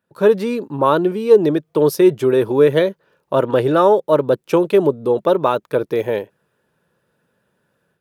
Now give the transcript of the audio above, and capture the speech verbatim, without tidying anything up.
मुखर्जी मानवीय निमित्तों से जुड़े हुए हैं और महिलाओं और बच्चों के मुद्दों पर बात करते हैं।